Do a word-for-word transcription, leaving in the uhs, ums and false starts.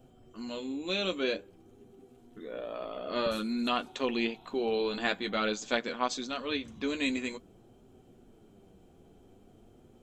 I'm a little bit uh, uh, not totally cool and happy about is the fact that Hasu's not really doing anything.